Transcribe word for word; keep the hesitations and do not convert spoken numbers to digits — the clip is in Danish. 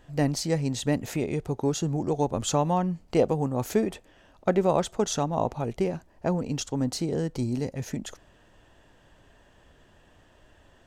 Nancy og hendes mand ferie på godset Mullerup om sommeren, der hvor hun var født, og det var også på et sommerophold der, at hun instrumenterede dele af fynsk.